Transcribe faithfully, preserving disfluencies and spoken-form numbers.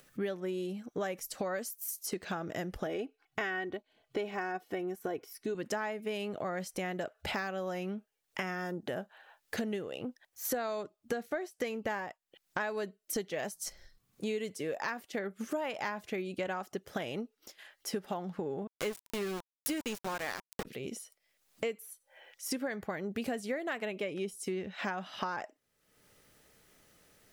really likes tourists to come and play. And they have things like scuba diving or stand-up paddling and uh, canoeing. So the first thing that I would suggest you to do after, right after you get off the plane to Penghu, is to do these water activities. It's super important because you're not going to get used to how hot